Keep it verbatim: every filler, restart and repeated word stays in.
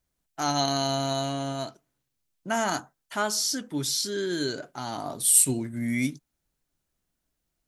呃，那它是不是啊、属于